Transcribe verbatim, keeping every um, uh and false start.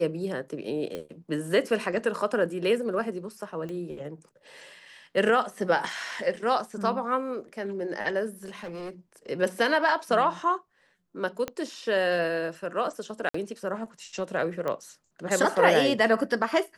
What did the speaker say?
بيها تبقي بالذات في الحاجات الخطرة دي لازم الواحد يبص حواليه يعني. الرقص بقى، الرقص مم. طبعا كان من ألذ الحاجات، بس انا بقى مم. بصراحة ما كنتش آه، في الرقص شاطرة قوي. انتي بصراحة كنت شاطرة قوي في الرقص، كنت بحب شاطرة اتفرج ايه ده؟ عليكي. انا كنت بحس